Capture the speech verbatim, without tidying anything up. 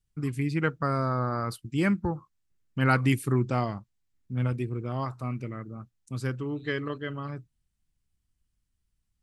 difíciles para su tiempo, me las disfrutaba. Me las disfrutaba bastante, la verdad. No sé tú qué es lo que más